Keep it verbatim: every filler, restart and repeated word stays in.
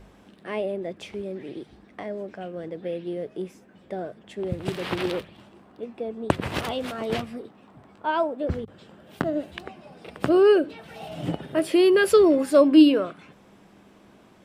I am the children lady. I will cover the video is the children in the video. Look at me. I my lovely. Oh, look at me. 嗯，而且那是无手臂嘛。